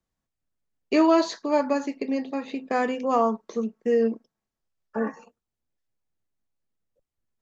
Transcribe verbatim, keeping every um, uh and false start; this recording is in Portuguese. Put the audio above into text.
Eu acho que vai, basicamente vai ficar igual, porque